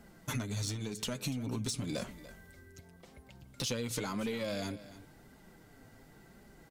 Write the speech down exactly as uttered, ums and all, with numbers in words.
احنا جاهزين للتراكنج ونقول بسم الله. انت شايف العملية يعني